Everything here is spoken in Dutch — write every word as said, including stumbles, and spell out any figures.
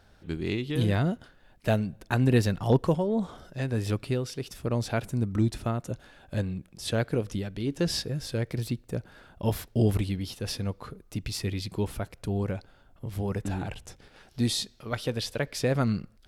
bewegen. Ja, dan het andere zijn alcohol. Hè, dat is ook heel slecht voor ons hart en de bloedvaten. En suiker of diabetes, hè, suikerziekte. Of overgewicht, dat zijn ook typische risicofactoren voor het mm. hart. Dus wat je er straks zei van